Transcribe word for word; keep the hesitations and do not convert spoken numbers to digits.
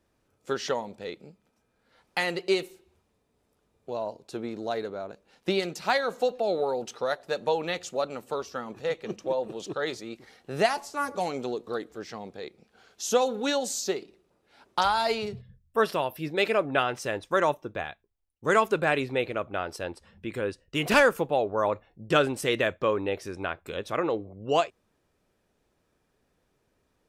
for Sean Payton. And if, well, to be light about it, the entire football world's correct that Bo Nix wasn't a first-round pick and twelve was crazy, that's not going to look great for Sean Payton. So we'll see. I... First off, he's making up nonsense right off the bat. Right off the bat, he's making up nonsense because the entire football world doesn't say that Bo Nix is not good. So I don't know what...